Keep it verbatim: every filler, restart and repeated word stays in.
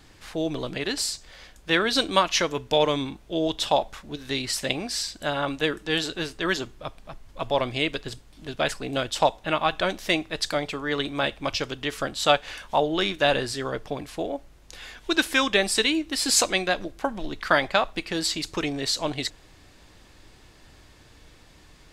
four millimeters. There isn't much of a bottom or top with these things. Um, there, there's, there is a, a, a bottom here, but there's, there's basically no top, and I don't think that's going to really make much of a difference. So I'll leave that as zero point four. With the fill density, this is something that will probably crank up because he's putting this on his